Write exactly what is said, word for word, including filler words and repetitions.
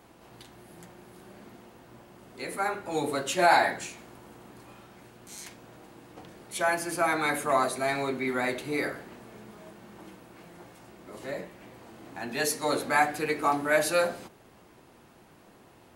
If I'm overcharged, chances are my frost line would be right here. Okay? And this goes back to the compressor.